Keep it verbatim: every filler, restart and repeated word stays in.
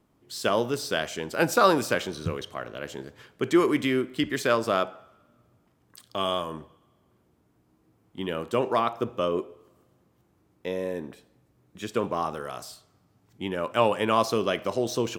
sell the sessions, and selling the sessions is always part of that, I shouldn't say, but do what we do, keep your sales up, um, you know, don't rock the boat, and just don't bother us, you know. Oh, and also like the whole social